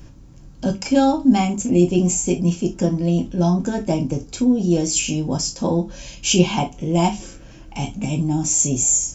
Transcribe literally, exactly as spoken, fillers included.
A cure meant living significantly longer than the two years she was told she had left at diagnosis.